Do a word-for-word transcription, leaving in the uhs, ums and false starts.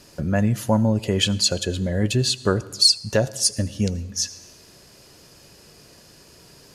at many formal occasions such as marriages, births, deaths, and healings.